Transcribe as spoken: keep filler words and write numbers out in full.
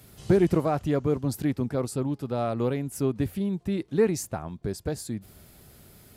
Ben ritrovati a Bourbon Street, un caro saluto da Lorenzo De Finti. Le ristampe, spesso i